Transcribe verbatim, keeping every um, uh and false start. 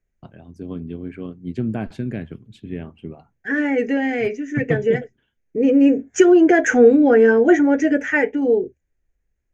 啊，然后最后你就会说你这么大声干什么？是这样是吧？哎，对，就是感觉你你就应该宠我呀，为什么这个态度